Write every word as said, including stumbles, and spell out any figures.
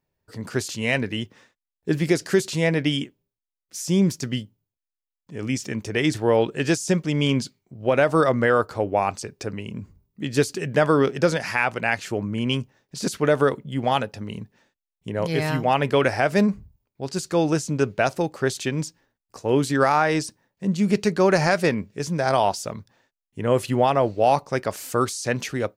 in Christianity is because Christianity seems to be, at least in today's world, it just simply means whatever America wants it to mean. It just, it never, it doesn't have an actual meaning. It's just whatever you want it to mean. You know, yeah. If you want to go to heaven, well, just go listen to Bethel Christians, close your eyes, and you get to go to heaven. Isn't that awesome? You know, if you want to walk like a first century